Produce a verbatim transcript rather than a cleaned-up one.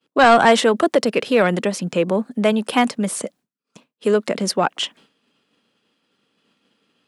Well, I shall put the ticket here on the dressing table, then you can't miss it. He looked at his watch.